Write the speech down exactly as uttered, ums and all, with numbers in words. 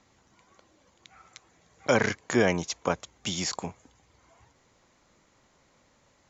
арканить подписку